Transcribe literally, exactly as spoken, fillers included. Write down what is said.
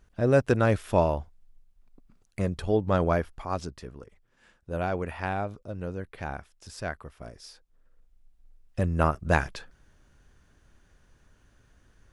I let the knife fall and told my wife positively that I would have another calf to sacrifice, and not that.